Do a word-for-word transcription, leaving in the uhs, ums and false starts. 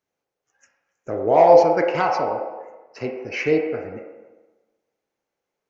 The walls of the castle take the shape of an